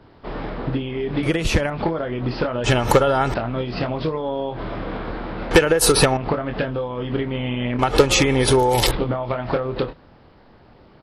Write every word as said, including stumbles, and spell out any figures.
di, di crescere ancora, che di strada ce n'è ancora tanta. Noi siamo solo, per adesso stiamo ancora mettendo i primi mattoncini su, dobbiamo fare ancora tutto.